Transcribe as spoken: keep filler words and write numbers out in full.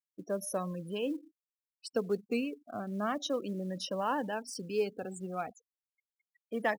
и тот самый день, чтобы ты начал или начала, да, в себе это развивать. Итак,